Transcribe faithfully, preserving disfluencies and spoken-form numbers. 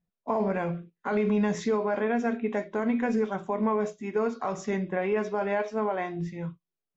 Obra: eliminació barreres arquitectòniques i reforma bastidors al Centre I A S Balears de València.